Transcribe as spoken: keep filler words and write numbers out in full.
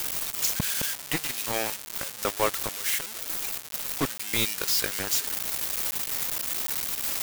Did you know that the word commercial could mean the same as